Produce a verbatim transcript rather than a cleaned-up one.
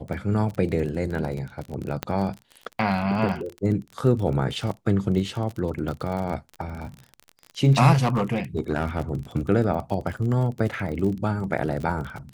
ออกไปข้างนอกไปเดินเล่นอะไรอย่างเงี้ยครับผม แล้วก็อ่ที่ผมเดิานเล่นคือผมอะชอบเป็นคนที่ชอบรถแล้วก็อ่าชื่นอ่าชอบชอบรถด้วย เด็กแล้วครับผมผมก็เลยแบบว่าออกไปข้างนอกไปถ่ายรูปบ้างไปอะไรบ้างครับ